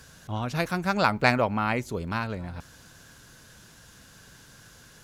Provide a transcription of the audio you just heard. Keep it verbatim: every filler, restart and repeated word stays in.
อ๋อใช่ข้างๆหลังแปลงดอกไม้สวยมากเลยนะครับ